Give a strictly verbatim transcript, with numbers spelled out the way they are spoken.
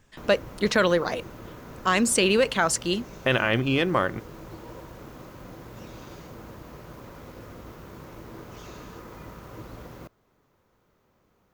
But you're totally right. I'm Sadie Witkowski. And I'm Ian Martin.